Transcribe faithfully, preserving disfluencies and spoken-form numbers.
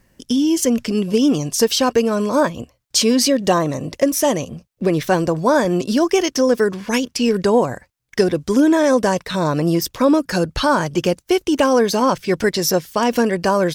Ease and convenience of shopping online. Choose your diamond and setting. When you find the one, you'll get it delivered right to your door. Go to Blue Nile dot com and use promo code P O D to get fifty dollars off your purchase of five hundred dollars